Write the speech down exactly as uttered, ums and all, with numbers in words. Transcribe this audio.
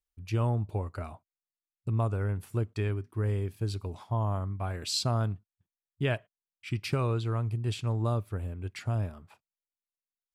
Joan Porco, the mother inflicted with grave physical harm by her son, yet she chose her unconditional love for him to triumph.